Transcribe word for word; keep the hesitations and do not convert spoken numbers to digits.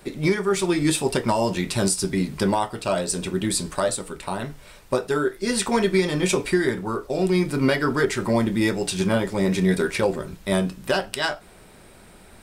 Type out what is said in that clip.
Universally useful technology tends to be democratized and to reduce in price over time, but there is going to be an initial period where only the mega rich are going to be able to genetically engineer their children, and that gap